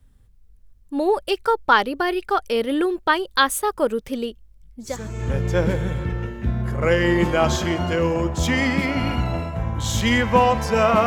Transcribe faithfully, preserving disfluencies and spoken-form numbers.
ମୁଁ ଏକ ପାରିବାରିକ ଏର୍‌ଲୁମ୍ ପାଇଁ ଆଶା କରୁଥିଲି, ଯାହା